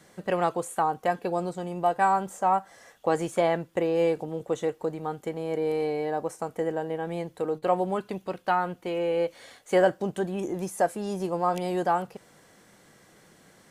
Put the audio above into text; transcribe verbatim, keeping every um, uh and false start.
sempre una costante, anche quando sono in vacanza, quasi sempre comunque cerco di mantenere la costante dell'allenamento, lo trovo molto importante sia dal punto di vista fisico, ma mi aiuta anche